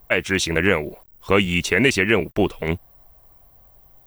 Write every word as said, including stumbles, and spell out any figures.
在执行的任务和以前那些任务不同。